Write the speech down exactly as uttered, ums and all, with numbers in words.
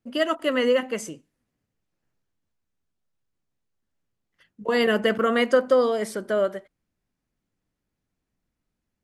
Quiero que me digas que sí. Bueno, te prometo todo eso, todo.